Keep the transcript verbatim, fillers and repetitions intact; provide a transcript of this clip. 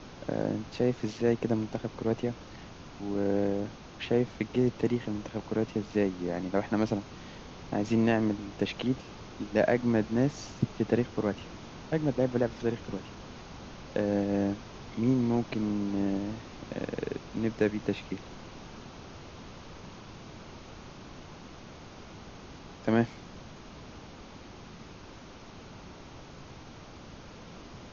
آه، انت شايف ازاي كده منتخب كرواتيا، و- وشايف الجيل التاريخي لمنتخب كرواتيا ازاي؟ يعني لو احنا مثلا عايزين نعمل تشكيل لأجمد ناس في تاريخ كرواتيا، أجمد لعيبة لعب في تاريخ كرواتيا، آه مين ممكن آه آه نبدأ بيه التشكيل؟ تمام.